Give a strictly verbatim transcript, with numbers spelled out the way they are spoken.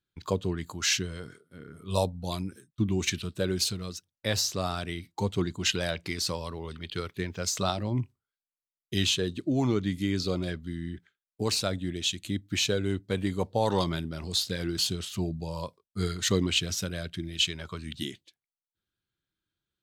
katolikus labban tudósított először az eszlári katolikus lelkész arról, hogy mi történt Eszláron, és egy Ónodi Géza nevű országgyűlési képviselő pedig a parlamentben hozta először szóba Solymosi Eszter eltűnésének az ügyét.